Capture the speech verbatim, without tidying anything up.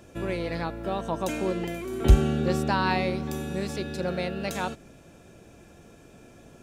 บุรีนะครับก็ขอขอบคุณ The Style Music Tournament นะครับ